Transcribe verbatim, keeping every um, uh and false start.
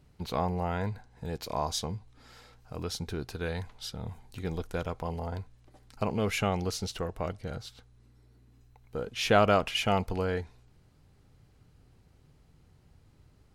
It's online, and it's awesome. I listened to it today, so you can look that up online. I don't know if Sean listens to our podcast, but shout out to Sean Pillay.